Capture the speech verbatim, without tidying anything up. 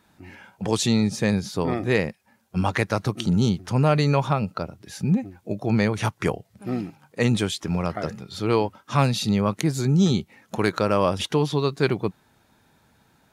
戊辰戦争で負けた時に隣の藩からですね、お米をひゃっぴょう援助してもらったって、それを藩士に分けずにこれからは人を育てること